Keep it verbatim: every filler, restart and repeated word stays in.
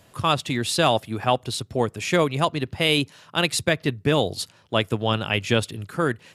cost to yourself, you help to support the show, and you help me to pay unexpected bills like the one I just incurred.